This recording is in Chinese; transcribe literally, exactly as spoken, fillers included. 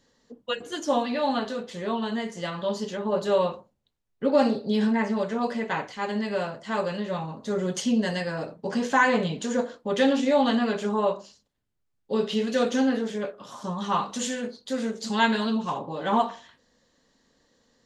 我自从用了就只用了那几样东西之后就，如果你你很感兴趣，我之后可以把它的那个，它有个那种就 routine 的那个，我可以发给你。就是我真的是用了那个之后，我皮肤就真的就是很好，就是就是从来没有那么好过。然后